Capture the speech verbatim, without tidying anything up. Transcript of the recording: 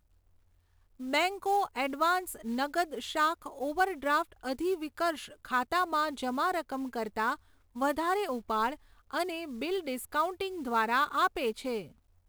બેંકો advance નગદ શાખ overdraft અધિવિકર્ષ ખાતામાં જમા રકમ કરતાં વધારે ઉપાડ અને બિલ ડિસ્કાઉન્ટિંગ દ્વારા આપે છે.